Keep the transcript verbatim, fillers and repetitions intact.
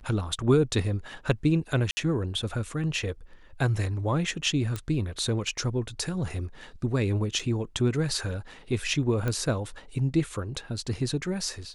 Her last word to him had been an assurance of her friendship, and then why should she have been at so much trouble to tell him the way in which he ought to address her if she were herself indifferent as to his addresses?